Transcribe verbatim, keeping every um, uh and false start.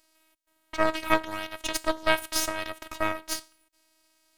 Draw the outline of just the left side of the clouds.